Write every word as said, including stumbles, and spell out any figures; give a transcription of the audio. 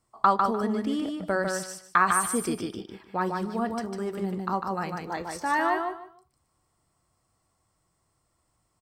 alkalinity versus acidity, why you want to live in an alkaline lifestyle.